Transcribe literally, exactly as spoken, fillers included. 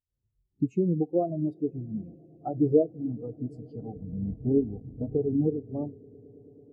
В течение буквально нескольких дней обязательно обратиться к хирургу-гинекологу, который может вам